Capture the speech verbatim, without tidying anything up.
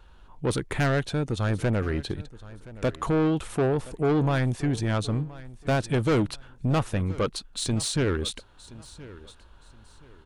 was a character that I venerated, that called forth all my enthusiasm, that evoked nothing but sincerest.